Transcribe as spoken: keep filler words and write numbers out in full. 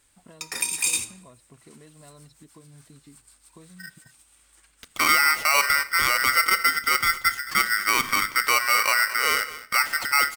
pra ela explicar esse negócio, porque eu mesmo ela me explicou e não entendi coisa nenhuma.